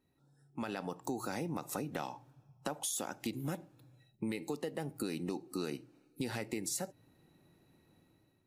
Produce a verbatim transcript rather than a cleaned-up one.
mà là một cô gái mặc váy đỏ, tóc xõa kín mắt. Miệng cô ta đang cười nụ cười như hai tên sắt.